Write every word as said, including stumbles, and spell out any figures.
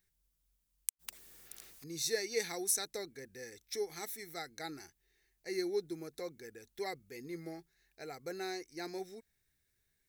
Niger ye Awusatɔ geɖe tso hafi va Ghana eye wo dometɔ geɖe toa Benin mɔ elabena yameŋu